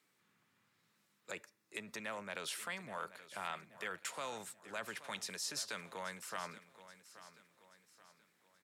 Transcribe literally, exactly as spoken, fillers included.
like in Donella Meadows' framework, um, there are twelve leverage points in a system going from